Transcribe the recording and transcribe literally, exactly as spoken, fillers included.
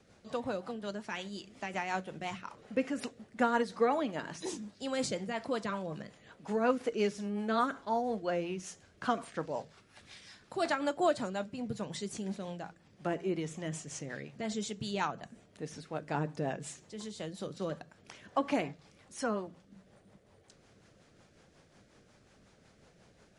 都会有更多的翻译，大家要准备好。Because God is growing us. 因为神在扩张我们。Growth is not always comfortable. 扩张的过程呢，并不总是轻松的。But it is necessary. 但是是必要的。This is what God does. 这是神所做的。Okay, so